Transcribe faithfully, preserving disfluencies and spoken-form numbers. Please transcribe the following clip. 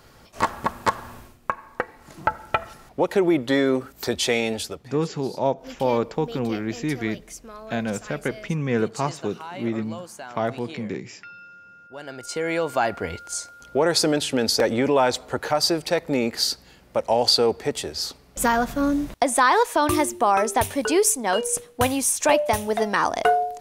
What could we do to change the pixels? Those who opt for a token will receive it and a separate pin mail password within five working days. When a material vibrates. What are some instruments that utilize percussive techniques but also pitches? Xylophone. A xylophone has bars that produce notes when you strike them with a mallet.